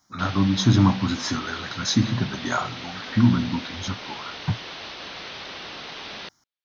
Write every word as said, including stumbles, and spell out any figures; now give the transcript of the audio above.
La dodicesima posizione nella classifica degli album più venduti in Giappone.